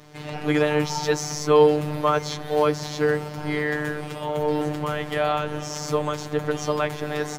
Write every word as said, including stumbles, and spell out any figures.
Look at that, there's just so much moisture here. Oh my god, there's so much different selection. It's